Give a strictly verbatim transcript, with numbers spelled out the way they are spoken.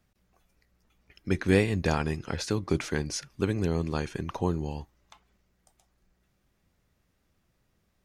McVey and Downing are still good friends, living their own life in Cornwall.